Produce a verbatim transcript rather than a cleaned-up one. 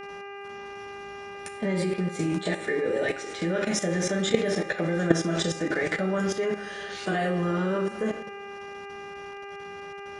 And as you can see, Jeffrey really likes it too. Like I said, the sunshade doesn't cover them as much as the Graco ones do, but I love the